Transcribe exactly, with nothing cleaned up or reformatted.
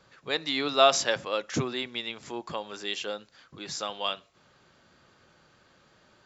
When did you last have a truly meaningful conversation with someone?